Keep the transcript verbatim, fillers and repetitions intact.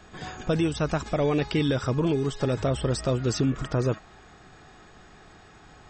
په دې وساته خبرونه کې له خبرونو وروسته له تاسو سره ستاسو د سیمو پر تازه